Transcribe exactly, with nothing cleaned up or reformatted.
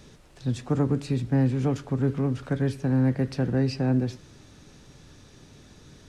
Transcorreguts sis mesos, els currículums que resten en aquest servei seran destinats